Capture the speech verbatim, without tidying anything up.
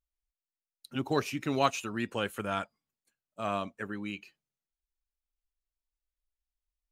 And of course, you can watch the replay for that um, every week.